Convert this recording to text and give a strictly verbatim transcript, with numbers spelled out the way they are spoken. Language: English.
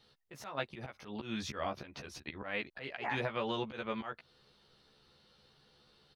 it's not like you have to lose your authenticity, right? I, I yeah. do have a little bit of a mark.